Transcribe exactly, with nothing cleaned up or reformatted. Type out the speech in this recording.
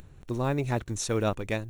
The lining had been sewed up again.